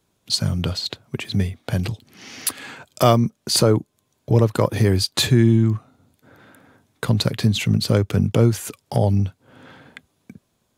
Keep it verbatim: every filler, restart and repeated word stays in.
Sound Dust, which is me, Pendle. Um, so what I've got here is two Kontakt instruments open, both on